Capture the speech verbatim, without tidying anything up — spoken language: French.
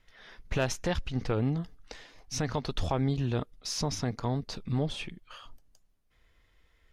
Place Terrepintonne, cinquante-trois mille cent cinquante Montsûrs